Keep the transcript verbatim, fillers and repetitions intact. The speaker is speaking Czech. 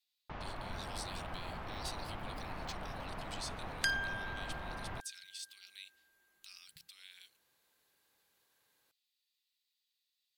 hrozně hrbý. Já se taky kolikrát načapám, ale tím, že se ten monitor dávám, víš, máme to speciální stojany, tak to je...